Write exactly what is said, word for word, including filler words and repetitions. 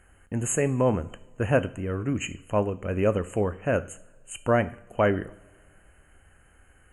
In the same moment, the head of the Aruji, followed by the other four heads, sprang at Kwairyu.